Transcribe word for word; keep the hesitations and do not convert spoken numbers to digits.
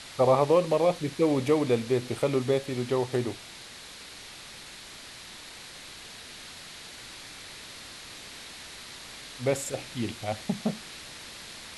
ترى هذول مرات بيسووا جو للبيت، بيخلوا البيت له جو حلو. بس احكي لها.